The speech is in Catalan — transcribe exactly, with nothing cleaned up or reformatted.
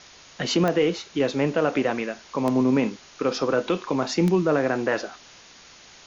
Així mateix hi esmenta la piràmide, com a monument, però sobretot com a símbol de la grandesa.